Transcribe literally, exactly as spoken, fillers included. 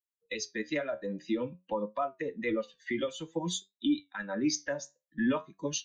especial atención por parte de los filósofos y analistas lógicos